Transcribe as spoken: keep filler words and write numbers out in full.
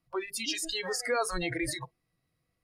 Политические высказывания критикуют